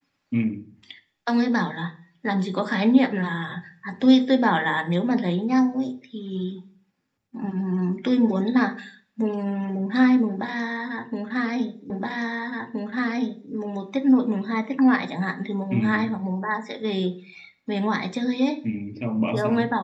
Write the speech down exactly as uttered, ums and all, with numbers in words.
Ừ. Ông ấy bảo là làm gì có khái niệm là à, tôi tôi bảo là nếu mà lấy nhau ấy thì ừm, tôi muốn là mùng mùng hai mùng ba mùng hai mùng ba mùng hai mùng một Tết nội mùng hai Tết ngoại chẳng hạn, thì Ừ. mùng hai hoặc mùng ba sẽ về về ngoại chơi ấy. Ừ. Xong bảo thì ông ấy sao? bảo